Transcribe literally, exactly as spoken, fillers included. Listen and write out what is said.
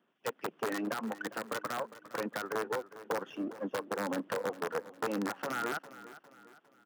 es que tengamos que estar preparados frente al riesgo por si en cualquier momento ocurre. En la zona